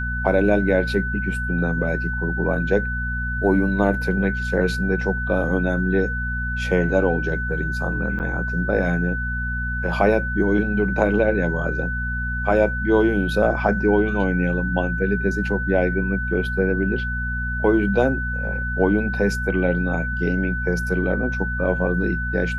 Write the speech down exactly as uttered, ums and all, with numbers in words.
paralel gerçeklik üstünden belki kurgulanacak oyunlar, tırnak içerisinde çok daha önemli şeyler olacaklar insanların hayatında. Yani e, hayat bir oyundur derler ya bazen. Hayat bir oyunsa hadi oyun oynayalım mantalitesi çok yaygınlık gösterebilir. O yüzden e, oyun testerlarına, gaming testerlarına çok daha fazla ihtiyaç